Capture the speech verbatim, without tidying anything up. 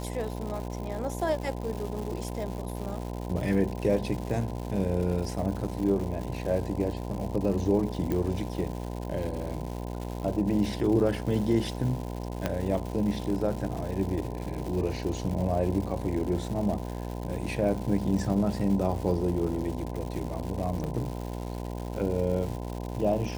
geçiriyorsun vaktini ya? Nasıl ayak uydurdun bu iş temposuna? Ama evet, gerçekten e, sana katılıyorum yani iş hayatı gerçekten o kadar zor ki, yorucu ki. E, hadi bir işle uğraşmayı geçtim. E, yaptığın işle zaten ayrı bir e, uğraşıyorsun, ona ayrı bir kafa yoruyorsun ama e, iş hayatındaki insanlar seni daha fazla yoruyor ve yıpratıyor. Ben bunu anladım. E, yani